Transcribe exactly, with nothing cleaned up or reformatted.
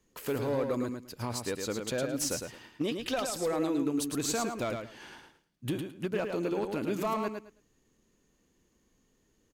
förhörd om ett hastighetsöverträdelse. Niklas, våran ungdomsproducent här, du, du berättade under låten, du vann ett